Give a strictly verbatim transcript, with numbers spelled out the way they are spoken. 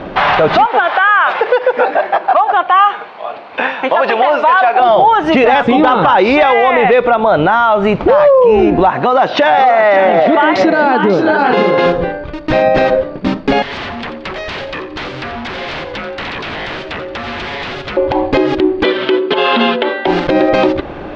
Vamos cantar! Vamos cantar? Vamos de música, Thiagão? Música. Direto Sim, da Bahia, Xé. O homem veio pra Manaus e tá uh. aqui, largando a Xé! Vai, tirado!